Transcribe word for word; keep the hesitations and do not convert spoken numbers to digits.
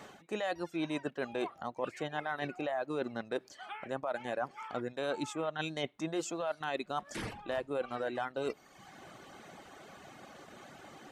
എനിക്ക് lag feel ചെയ്തിട്ടുണ്ട്. കുറച്ച് കഴിഞ്ഞാലാണ് എനിക്ക് ലാഗ് വരുന്നുണ്ട്. അത് ഞാൻ പറഞ്ഞുതരാം. അതിൻ്റെ ഇഷ്യൂ പറഞ്ഞാൽ നെറ്റിൻ്റെ ഇഷ്യൂ കാരണമായിരിക്കാം ലാഗ് വരുന്നത്. അല്ലാണ്ട്